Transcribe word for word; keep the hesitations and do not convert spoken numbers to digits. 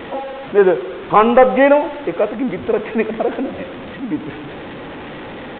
නේද? කණ්ඩත් ගේනවා එකතකින් පිටරක් කෙනෙක් අරගෙන